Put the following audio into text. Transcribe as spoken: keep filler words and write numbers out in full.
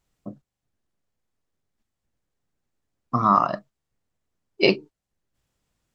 हाँ, एक